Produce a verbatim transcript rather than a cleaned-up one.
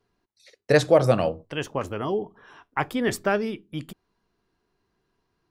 Tres quarts de nou. Tres quarts de nou. A quin estadi i qui...